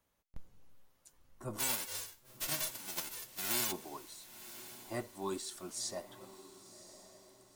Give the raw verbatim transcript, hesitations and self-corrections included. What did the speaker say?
The voice, test voice, real voice, head voice falsetto.